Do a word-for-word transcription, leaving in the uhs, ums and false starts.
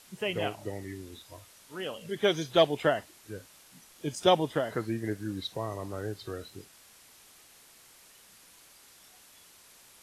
Say don't, no. Don't even respond. Really? Because it's double tracked. Yeah. It's double tracked. Because even if you respond, I'm not interested.